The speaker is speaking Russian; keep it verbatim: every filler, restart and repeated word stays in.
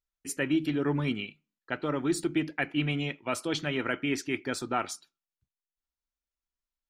Представитель Румынии, который выступит от имени восточноевропейских государств.